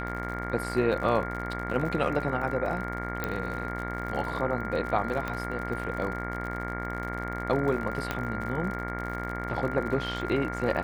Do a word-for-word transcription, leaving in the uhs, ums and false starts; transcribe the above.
بس اه انا ممكن اقول لك انا عاده بقى، آه، مؤخرا بقيت بعملها، حاسس ان هي بتفرق قوي. اول ما تصحى من النوم تاخد لك دش ايه ساقع،